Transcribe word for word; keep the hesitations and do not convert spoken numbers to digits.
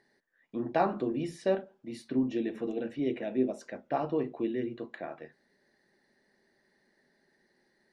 Intanto Visser distrugge le fotografie che aveva scattato e quelle ritoccate.